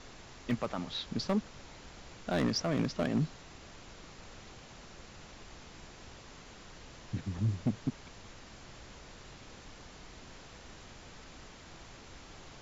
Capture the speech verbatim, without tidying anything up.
empatamos, ¿listo? Está bien, está bien, está bien.